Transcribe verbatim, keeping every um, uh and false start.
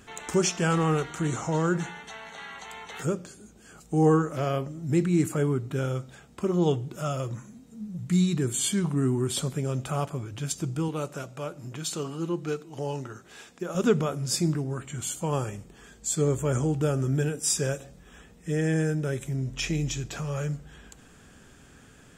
push down on it pretty hard. Oops. Or uh, maybe if I would uh, put a little uh, bead of Sugru or something on top of it, just to build out that button just a little bit longer. The other buttons seem to work just fine. So if I hold down the minute set, and I can change the time.